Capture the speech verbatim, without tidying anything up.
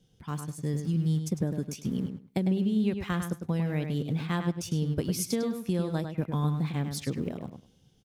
processes, you need to build a team. And maybe you're past the point already and have a team, but you still feel like you're on the hamster wheel.